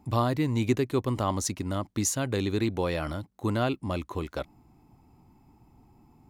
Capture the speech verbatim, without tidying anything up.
ഭാര്യ നികിതയ്ക്കൊപ്പം താമസിക്കുന്ന pizza delivery ബോയാണ് Kunal Malkholkar.